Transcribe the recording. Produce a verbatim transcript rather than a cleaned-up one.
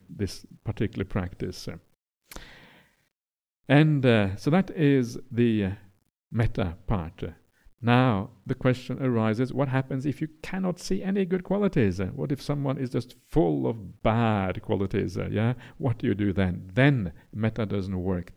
this particular practice. And uh, so that is the uh, metta part. Now the question arises, what happens if you cannot see any good qualities? What if someone is just full of bad qualities? Yeah, what do you do then? Then metta doesn't work.